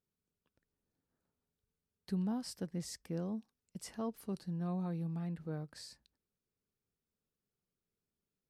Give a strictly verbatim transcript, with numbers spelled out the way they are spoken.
To master this skill, it's helpful to know how your mind works.